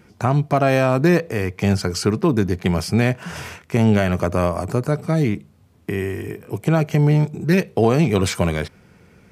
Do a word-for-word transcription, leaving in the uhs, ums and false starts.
タンパラヤで、えー、検索すると出てきますね。県外の方は温かい、えー、沖縄県民で応援よろしくお願いします。